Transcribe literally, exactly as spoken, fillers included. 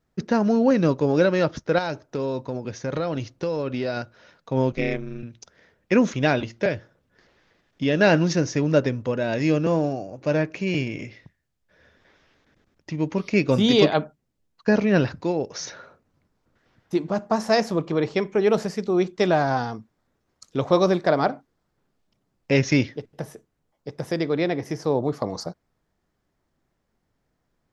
Estaba muy bueno, como que era medio abstracto, como que cerraba una historia, como que mm, era un final, ¿viste? Y a nada anuncian segunda temporada. Digo, no, ¿para qué? Tipo, ¿por qué? Con, Sí, tipo, a- ¿por qué arruinan las cosas? sí, pa- pasa eso, porque por ejemplo, yo no sé si tuviste la, los Juegos del Calamar, Eh, sí. esta, se- esta serie coreana que se hizo muy famosa.